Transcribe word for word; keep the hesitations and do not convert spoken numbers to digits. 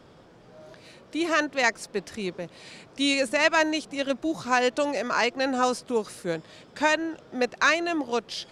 Die Handwerksbetriebe, die selber nicht ihre Buchhaltung im eigenen Haus durchführen, können mit einem Rutsch